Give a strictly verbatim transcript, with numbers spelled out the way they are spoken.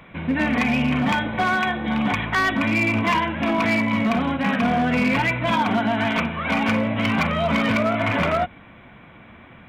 The rain was fun, and we had to wait for the Lordy I caught.